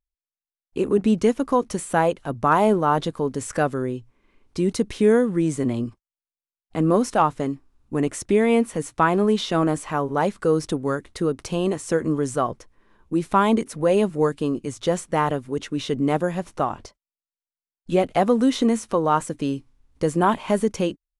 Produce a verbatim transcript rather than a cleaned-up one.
It would be difficult to cite a biological discovery due to pure reasoning. And most often, when experience has finally shown us how life goes to work to obtain a certain result, we find its way of working is just that of which we should never have thought. Yet evolutionist philosophy does not hesitate